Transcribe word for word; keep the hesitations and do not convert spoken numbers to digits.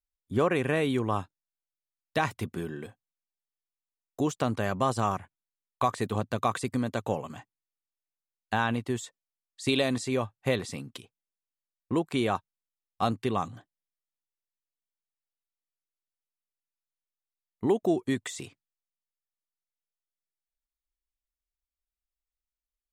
Jori Reijula, Tähtipylly. Kustantaja Bazar, kaksituhattakaksikymmentäkolme. Äänitys Silensio, Helsinki. Lukija Antti Lang. Luku yksi.